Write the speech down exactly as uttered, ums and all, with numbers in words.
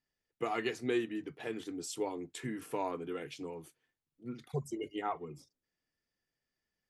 But I guess maybe the pendulum has swung too far in the direction of constantly looking outwards.